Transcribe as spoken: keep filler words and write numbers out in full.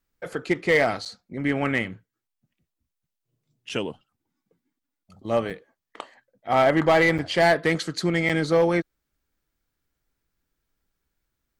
For Kid Chaos, give me one name. Chilla. Love it. Uh, everybody in the chat, thanks for tuning in as always.